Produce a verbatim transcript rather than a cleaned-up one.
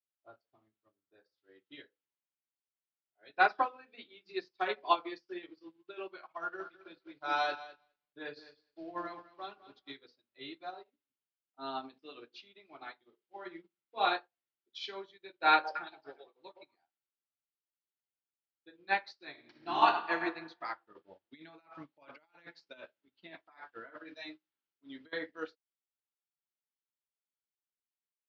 That's coming from this right here. All right, that's probably the easiest type. Obviously, it was a little bit harder because we had this four out front, which gave us an A value. Um, it's a little bit cheating when I do it for you, but it shows you that that's kind of what we're looking at. The next thing, not everything's factorable. We know that from quadratics that we can't factor everything. When you very first